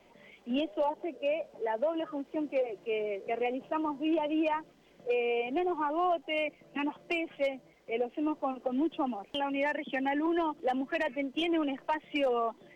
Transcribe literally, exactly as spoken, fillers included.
y eso hace que la doble función que, que, que realizamos día a día eh, no nos agote, no nos pese, eh, lo hacemos con, con mucho amor. En la unidad regional uno, la mujer tiene un espacio